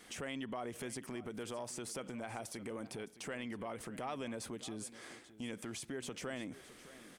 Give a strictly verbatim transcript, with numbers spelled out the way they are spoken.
train your body physically, but there's also something that has to go into training your body for godliness, which is, you know, through spiritual training.